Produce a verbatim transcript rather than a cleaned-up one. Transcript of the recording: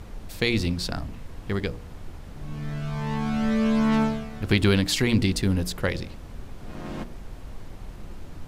phasing sound. Here we go. If we do an extreme detune, it's crazy.